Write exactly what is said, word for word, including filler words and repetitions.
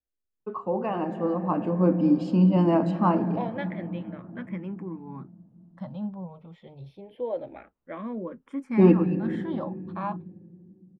口感来说的话，就会比新鲜的要差一点。哦，那肯定的，那肯定不如，肯定不如就是你新做的嘛。然后我之前有一个室友，他